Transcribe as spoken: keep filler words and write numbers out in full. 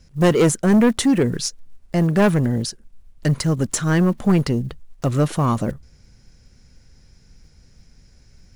but is under tutors and governors until the time appointed of the father.